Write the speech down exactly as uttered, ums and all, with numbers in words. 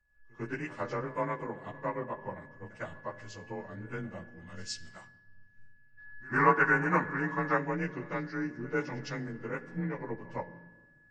그들이 가자를 떠나도록 압박을 받거나 그렇게 압박해서도 안 된다고 말했습니다. 밀러 대변인은 블링컨 장관이 극단주의 유대 정착민들의 폭력으로부터